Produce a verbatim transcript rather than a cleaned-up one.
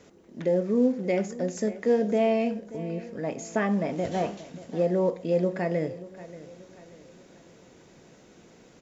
the roof there's a circle there with like sun like that right yellow yellow colour